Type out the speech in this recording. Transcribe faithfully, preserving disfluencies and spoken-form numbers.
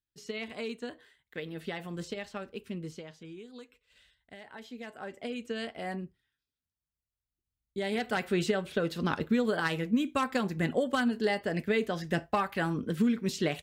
dessert eten. Ik weet niet of jij van desserts houdt. Ik vind desserts heerlijk. Uh, als je gaat uit eten en ja, je hebt eigenlijk voor jezelf besloten van nou, ik wil dat eigenlijk niet pakken, want ik ben op aan het letten en ik weet als ik dat pak, dan voel ik me slecht.